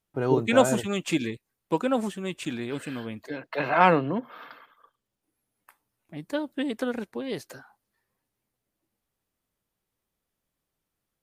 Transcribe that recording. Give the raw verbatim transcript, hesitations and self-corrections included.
Pregunta, ¿Por qué no funcionó en Chile? ¿Por qué no funcionó en Chile ocho noventa? Qué, qué raro, ¿no? Ahí está, ahí está la respuesta.